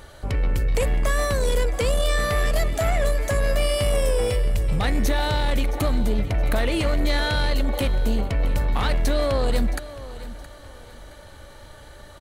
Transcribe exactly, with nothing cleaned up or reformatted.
മഞ്ചാടിക്കൊമ്പിൽ കളിയോഞ്ഞാലും കെട്ടി ആറ്റോരം